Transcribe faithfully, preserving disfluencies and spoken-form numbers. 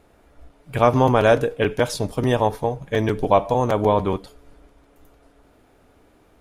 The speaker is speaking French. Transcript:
Gravement malade, elle perd son premier enfant et ne pourra pas en avoir d'autre.